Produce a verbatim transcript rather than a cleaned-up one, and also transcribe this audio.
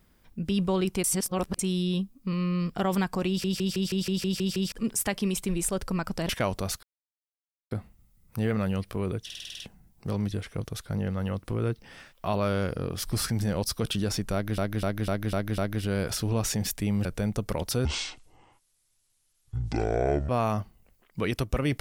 by boli tie sestorci mm, rovnako rýchli s takým istým výsledkom ako teraz? Ťažká otázka. Neviem na ňu odpovedať. Veľmi ťažká otázka, neviem na ňu odpovedať. Ale skúsim z nej odskočiť asi tak, že, tak, tak, tak, tak, tak, že súhlasím s tým, že tento proces dáva... Je to prvý